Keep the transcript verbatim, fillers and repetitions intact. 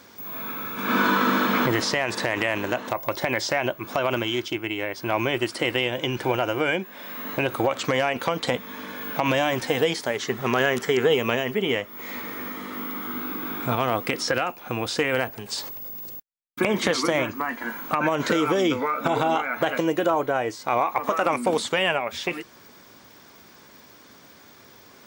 And the sound's turned down in the laptop. I'll turn the sound up and play one of my YouTube videos, and I'll move this T V into another room and I can watch my own content on my own T V station, on my own T V and my own video. Alright, I'll get set up and we'll see what happens. Interesting. I'm on T V. Haha, back in the good old days. I, I put that on full screen and I was shit.